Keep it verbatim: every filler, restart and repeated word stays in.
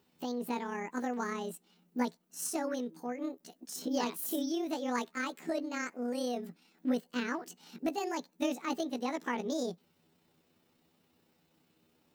things that are otherwise like so important to, yes. like, to you that you're like, I could not live without. But then like there's, I think that the other part of me